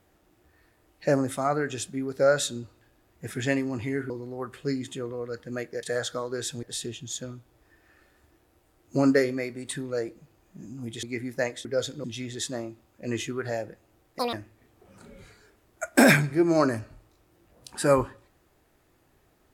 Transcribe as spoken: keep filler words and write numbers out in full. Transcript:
Heavenly Father, just be with us. And if there's anyone here who, the Lord, please, dear Lord, let them make that ask all this and make a decision soon. One day may be too late. And we just give you thanks who doesn't know in Jesus' name and as you would have it. Amen. Good morning. So